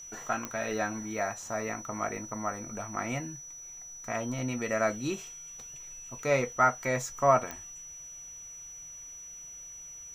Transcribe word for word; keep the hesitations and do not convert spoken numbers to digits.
bukan kayak yang biasa yang kemarin-kemarin udah main. Kayaknya ini beda lagi. Oke, pakai skor.